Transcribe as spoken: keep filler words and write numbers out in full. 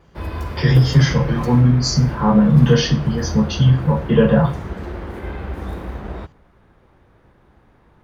Griechische Euro-Münzen haben ein unterschiedliches Motiv auf jeder der acht